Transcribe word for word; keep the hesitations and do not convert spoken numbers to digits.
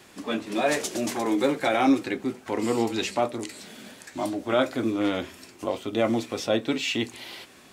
În continuare, un porumbel care anul trecut, porumbelul optzeci și patru, m-a bucurat când l-au studiat mulți pe site-uri și